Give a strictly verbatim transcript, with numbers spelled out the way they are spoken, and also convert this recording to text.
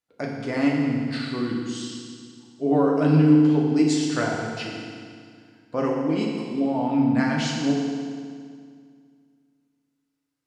a gang truce, or a new police strategy, but a week-long national